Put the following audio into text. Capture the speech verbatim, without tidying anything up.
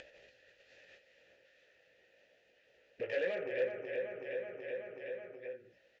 بكلمك بجد.